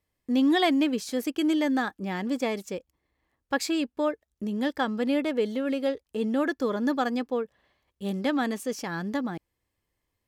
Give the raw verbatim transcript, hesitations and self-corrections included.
നിങ്ങൾ എന്നെ വിശ്വസിക്കുന്നില്ലെന്നാ ഞാൻ വിചാരിച്ചെ , പക്ഷേ ഇപ്പോൾ നിങ്ങൾ കമ്പനിയുടെ വെല്ലുവിളികൾ എന്നോട് തുറന്നു പറഞ്ഞപ്പോൾ എൻറെ മനസ്സ് ശാന്തമായി.